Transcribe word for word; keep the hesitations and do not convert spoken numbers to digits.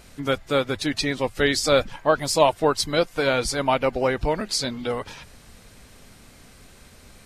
that uh, the two teams will face uh, Arkansas Fort Smith as M I A A opponents, and uh,